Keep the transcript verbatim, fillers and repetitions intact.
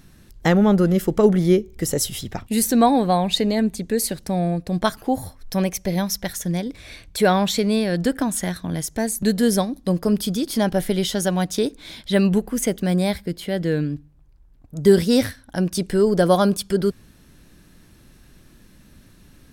À un moment donné, il ne faut pas oublier que ça ne suffit pas. Justement, on va enchaîner un petit peu sur ton, ton parcours, ton expérience personnelle. Tu as enchaîné deux cancers en l'espace de deux ans. Donc, comme tu dis, tu n'as pas fait les choses à moitié. J'aime beaucoup cette manière que tu as de, de rire un petit peu ou d'avoir un petit peu d'autre.